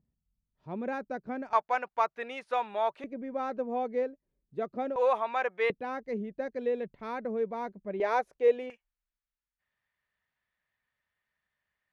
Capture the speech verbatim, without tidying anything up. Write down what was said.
हमरा तखन अपन पत्नीसँ मौखिक विवाद भऽ गेल जखन ओ हमर बेटाक हितक लेल ठाढ़ होयबाक प्रयास केलीह।